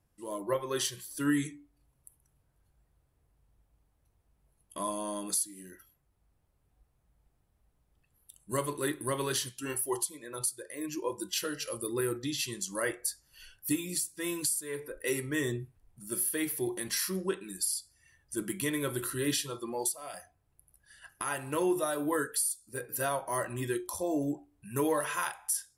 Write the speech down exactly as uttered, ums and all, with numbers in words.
uh, Revelation three. Um, let's see here. Revelation three and fourteen, and unto the angel of the church of the Laodiceans write, these things saith the Amen, the faithful and true witness, the beginning of the creation of the Most High. I know thy works, that thou art neither cold nor hot.